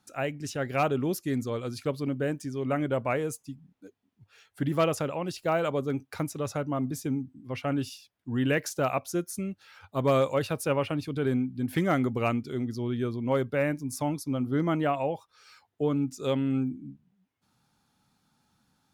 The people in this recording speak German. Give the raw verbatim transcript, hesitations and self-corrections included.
eigentlich ja gerade losgehen soll. Also ich glaube, so eine Band, die so lange dabei ist, die, für die war das halt auch nicht geil, aber dann kannst du das halt mal ein bisschen wahrscheinlich relaxter absitzen. Aber euch hat es ja wahrscheinlich unter den, den Fingern gebrannt, irgendwie so hier so neue Bands und Songs und dann will man ja auch. Und ähm,